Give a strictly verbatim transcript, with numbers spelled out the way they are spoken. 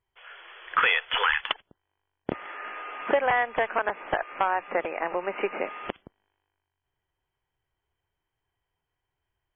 Clear to land. Clear to land, uh, Qantas at five thirty, and we'll miss you too.